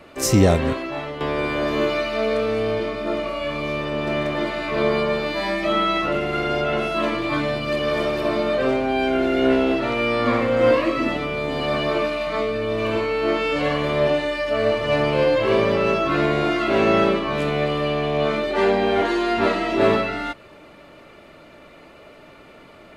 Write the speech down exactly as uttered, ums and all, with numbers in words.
Siang.